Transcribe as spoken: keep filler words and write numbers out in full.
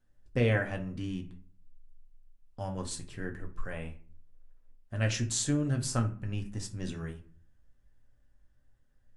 Bear had indeed almost secured her prey, and I should soon have sunk beneath this misery.